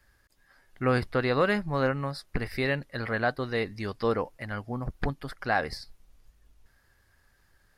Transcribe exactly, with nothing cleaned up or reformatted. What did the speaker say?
Los historiadores modernos prefieren el relato de Diodoro en algunos puntos claves.